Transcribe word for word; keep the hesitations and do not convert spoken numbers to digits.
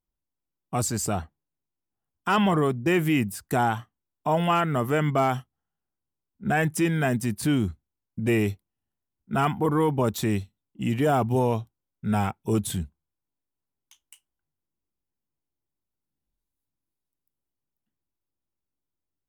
Ọsịsa. A mụrụ David ka ọnwa Nọvemba nineteen ninety-two dị na mkpụrụ ụbọchị iri abụọ na otu.